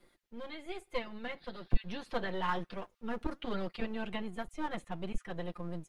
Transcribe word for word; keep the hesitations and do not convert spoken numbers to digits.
Non esiste un metodo più giusto dell'altro, ma è opportuno che ogni organizzazione stabilisca delle convenzioni